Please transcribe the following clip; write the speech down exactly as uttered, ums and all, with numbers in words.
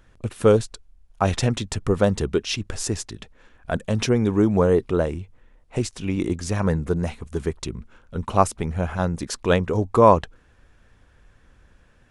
At first I attempted to prevent her, but she persisted, and entering the room where it lay, hastily examined the neck of the victim, and clasping her hands, exclaimed, "O God!"